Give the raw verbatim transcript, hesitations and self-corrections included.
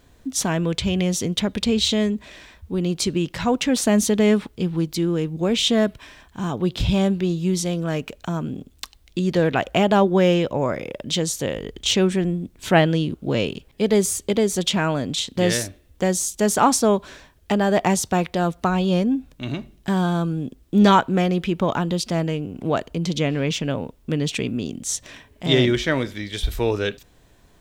simultaneous interpretation. We need to be culture sensitive. If we do a worship, uh, we can be using like um, either like adult way or just a children friendly way. It is it is a challenge. There's yeah. there's there's also another aspect of buy-in. Mm-hmm. Um, not many people understanding what intergenerational ministry means. And yeah, you were sharing with me just before that